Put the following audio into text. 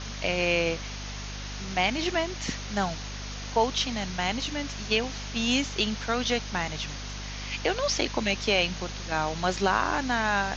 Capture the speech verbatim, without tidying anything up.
é, Management, não, Coaching and Management, e eu fiz em Project Management. Eu não sei como é que é em Portugal, mas lá na,